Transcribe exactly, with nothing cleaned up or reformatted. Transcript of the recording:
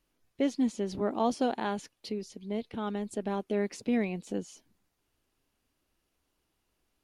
Businesses were also asked to submit comments about their experiences.